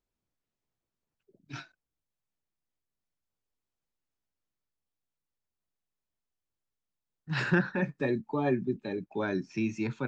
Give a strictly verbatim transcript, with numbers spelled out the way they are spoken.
Tal cual, pues, tal cual. Sí, sí, es